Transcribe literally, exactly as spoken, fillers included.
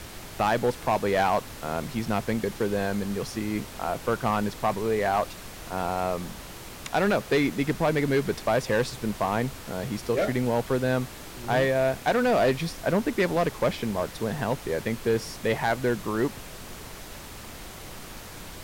Thibault's probably out. Um, he's not been good for them, and you'll see uh, Furkan is probably out. Um, I don't know. They they could probably make a move, but Tobias Harris has been fine. Uh, he's still yep. shooting well for them. Mm-hmm. I uh, I don't know. I just I don't think they have a lot of question marks when healthy. I think this they have their group.